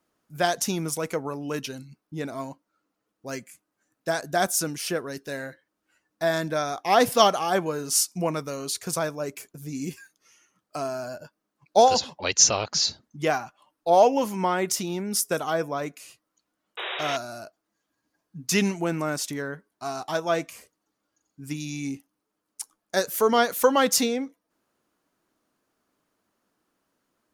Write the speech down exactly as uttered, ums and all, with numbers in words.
that team is like a religion, you know, like that, that's some shit right there. And uh, I thought I was one of those because I like the uh, all those White Sox. Yeah, all of my teams that I like uh, didn't win last year. Uh, I like the uh, for my for my team.